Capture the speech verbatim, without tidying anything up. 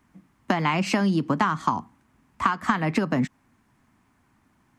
本来生意不大好，他看了这本书